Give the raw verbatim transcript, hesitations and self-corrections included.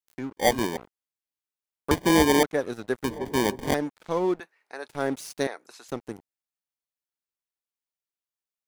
to everyone. First thing we're going to look at is the difference between a time code and a time stamp. This is something